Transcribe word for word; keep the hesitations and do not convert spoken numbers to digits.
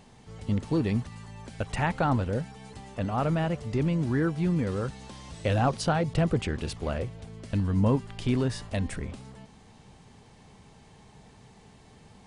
including a tachometer, an automatic dimming rear view mirror, an outside temperature display, and remote keyless entry.